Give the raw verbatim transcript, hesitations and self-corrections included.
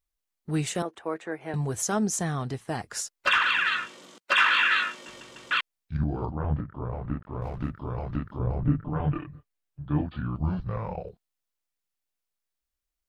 We shall torture him with some sound effects. You are grounded, grounded, grounded, grounded, grounded, grounded. Go to your room now.